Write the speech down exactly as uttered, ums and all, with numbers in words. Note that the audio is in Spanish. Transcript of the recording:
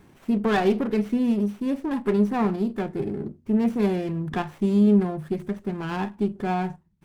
Sí, por ahí, porque sí, sí es una experiencia bonita. te- tienes en casinos, fiestas temáticas,